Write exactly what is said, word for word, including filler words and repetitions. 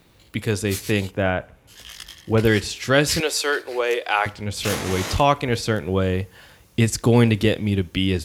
because they think that whether it's dressed in a certain way, act in a certain way, talk in a certain way, it's going to get me to be as